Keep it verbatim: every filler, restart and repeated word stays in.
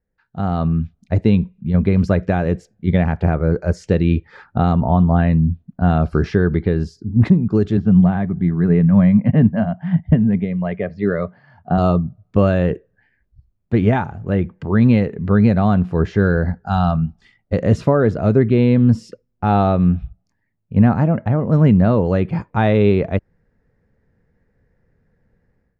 Um, I think, you know, games like that, it's you're going to have to have a, a steady um, online uh, for sure, because glitches and lag would be really annoying in, uh, in the game like F-Zero. Uh, but but yeah, like bring it bring it on for sure. Um, as far as other games, um, you know, I don't I don't really know. Like I I